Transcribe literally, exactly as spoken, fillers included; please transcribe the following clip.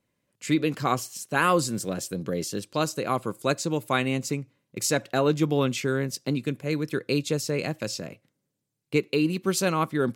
Treatment costs thousands less than braces, plus they offer flexible financing, accept eligible insurance, and you can pay with your H S A F S A. Get eighty percent off your